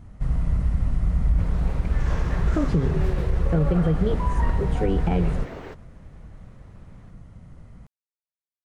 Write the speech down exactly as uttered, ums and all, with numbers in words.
Protein, so things like meats, poultry, eggs.